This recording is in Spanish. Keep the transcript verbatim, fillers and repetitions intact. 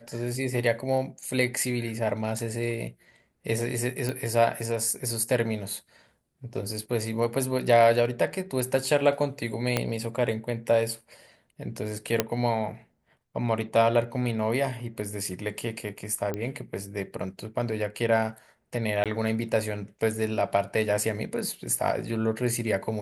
Entonces sí, sería como flexibilizar más ese, ese, ese- eso- esa- esas, esos términos. Entonces, pues sí, voy- pues voy- ya, ya ahorita que tuve esta charla contigo me, me hizo caer en cuenta eso. Entonces quiero como, como ahorita hablar con mi novia y pues decirle que, que, que está bien, que pues de pronto cuando ella quiera tener alguna invitación pues de la parte de ella hacia mí, pues está, yo lo recibiría como